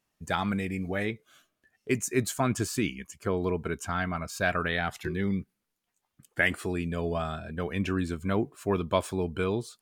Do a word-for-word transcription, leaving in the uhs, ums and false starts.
dominating way. It's it's fun to see, to kill a little bit of time on a Saturday afternoon. Thankfully, no uh, no injuries of note for the Buffalo Bills.